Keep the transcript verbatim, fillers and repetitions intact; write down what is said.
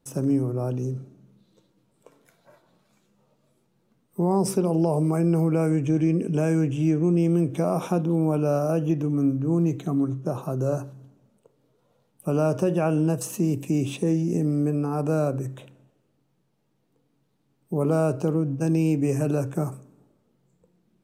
السميع العليم. واصل اللهم إنه لا يجيرني, لا يجيرني منك أحد ولا أجد من دونك ملتحدا، فلا تجعل نفسي في شيء من عذابك ولا تردني بهلكة